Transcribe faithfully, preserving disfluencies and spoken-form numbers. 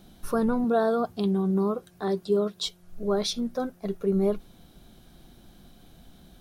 Fue nombrado en honor a George Washington, el primer